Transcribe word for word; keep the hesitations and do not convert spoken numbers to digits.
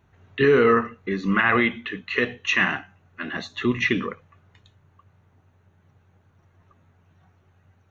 Dare is married to Kate Chan and has two children.